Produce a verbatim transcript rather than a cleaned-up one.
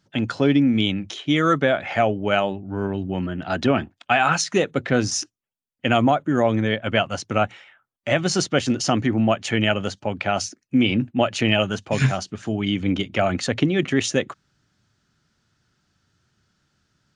including men, care about how well rural women are doing? I ask that because, and I might be wrong there about this, but I have a suspicion that some people might tune out of this podcast, men might tune out of this podcast before we even get going. So can you address that?